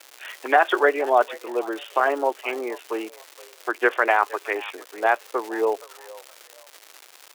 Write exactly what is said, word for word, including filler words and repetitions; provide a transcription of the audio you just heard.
And that's what Radiologic delivers simultaneously for different applications. And that's the real